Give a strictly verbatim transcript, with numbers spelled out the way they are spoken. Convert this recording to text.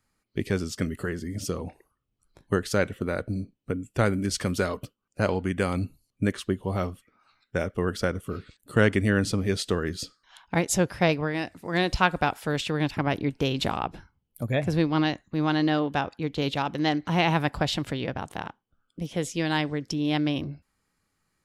because it's going to be crazy. So we're excited for that. And by the time that this comes out, that will be done. Next week we'll have that, but we're excited for Craig and hearing some of his stories. All right. So Craig, we're going to, we're going to talk about first, we're going to talk about your day job. Okay. Because we want to, we want to know about your day job. And then I have a question for you about that, because you and I were DMing